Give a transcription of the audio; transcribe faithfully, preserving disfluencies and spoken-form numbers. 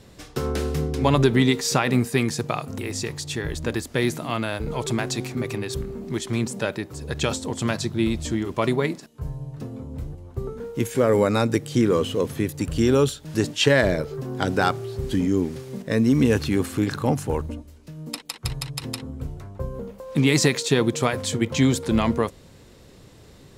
One of the really exciting things about the A C X chair is that it's based on an automatic mechanism, which means that it adjusts automatically to your body weight. If you are one hundred kilos or fifty kilos, the chair adapts to you, and immediately you feel comfort. In the A C X chair, we tried to reduce the number of